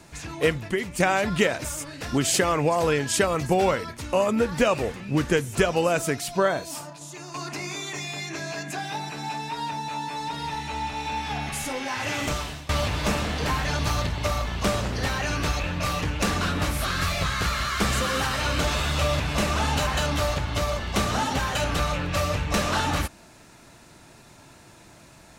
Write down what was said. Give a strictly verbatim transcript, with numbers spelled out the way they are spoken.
and big-time guests with Sean Whalley and Sean Boyd on The Double with the Double S Express.